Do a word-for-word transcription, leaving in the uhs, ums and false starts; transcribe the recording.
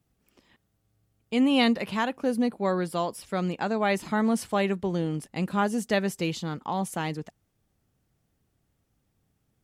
In the end, a cataclysmic war results from the otherwise harmless flight of balloons and causes devastation on all sides with